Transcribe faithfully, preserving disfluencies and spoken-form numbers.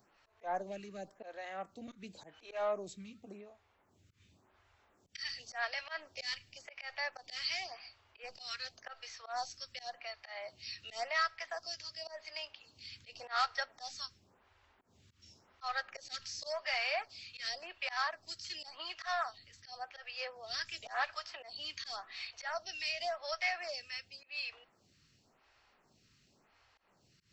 प्यार वाली बात कर रहे हैं और तुम अभी घटिया और उसमें ही पड़ी हो। जाने मन प्यार किसे कहता है पता है? एक औरत का विश्वास को प्यार कहता है। मैंने आपके साथ कोई धोखेबाजी नहीं की, लेकिन आप जब दस औरत के साथ सो गए, यानी प्यार कुछ नहीं था। इसका मतलब ये हुआ कि प्यार कुछ नहीं था। जब मेरे होते हुए मैं बीवी